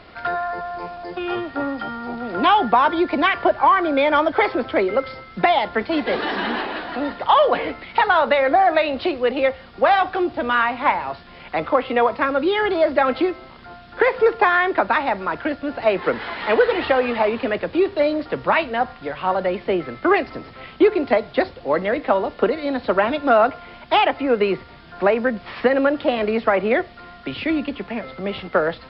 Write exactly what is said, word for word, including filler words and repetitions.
Mm-hmm. No, Bobby, you cannot put army men on the Christmas tree. It looks bad for T V. Oh, hello there, Lurleen Cheatwood here. Welcome to my house. And, of course, you know what time of year it is, don't you? Christmas time, because I have my Christmas apron. And we're going to show you how you can make a few things to brighten up your holiday season. For instance, you can take just ordinary cola, put it in a ceramic mug, add a few of these flavored cinnamon candies right here. Be sure you get your parents' permission first.